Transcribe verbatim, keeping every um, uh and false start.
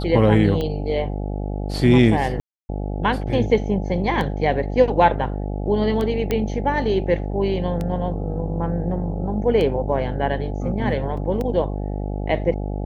le scuola io. famiglie, Sì, sì, macello. Ma anche i sì. stessi insegnanti, eh, perché io guarda, uno dei motivi principali per cui non non ho non ma non non volevo poi andare ad insegnare, Mh-mh. non ho voluto, è per